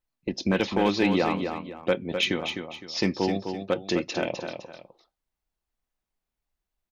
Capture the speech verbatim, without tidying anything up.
Its metaphors are young but mature, simple but detailed.